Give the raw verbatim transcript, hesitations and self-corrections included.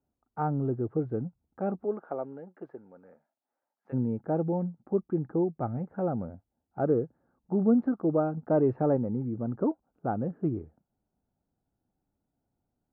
आं लोगोफोरजों कारपुल खालामनो गोजोन मोनो। जोंनि कार्बन फुटप्रिन्टखौ बाङाइ खालामो आरो गुबुन सोरखौबा गारि सालायनायनि बिबानखौ लानो होयो।